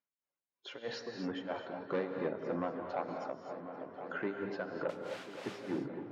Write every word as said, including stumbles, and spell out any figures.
Tréaslaím na seachtain Gaeilge sa mBaile Tonnsa, Críocha Teanga, Fitzgiúil.